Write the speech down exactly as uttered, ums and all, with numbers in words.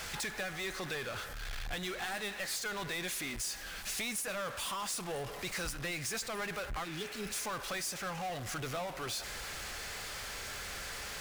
You took that vehicle data and you added external data feeds, feeds that are possible because they exist already but are looking for a place for a home for developers.